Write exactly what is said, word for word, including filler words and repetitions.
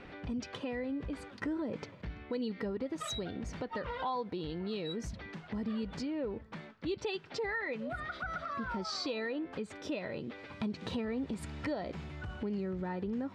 And caring is good. When you go to the swings, but they're all being used, what do you do? You take turns! Because sharing is caring, and caring is good when you're riding the